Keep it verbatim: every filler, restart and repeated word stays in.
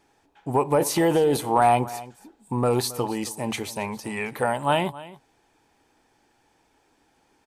What, let's hear those ranked most to least interesting to you currently.